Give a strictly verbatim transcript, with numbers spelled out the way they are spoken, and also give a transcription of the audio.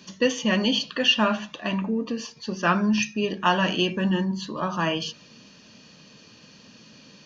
bisher nicht geschafft, ein gutes Zusammenspiel aller Ebenen zu erreichen.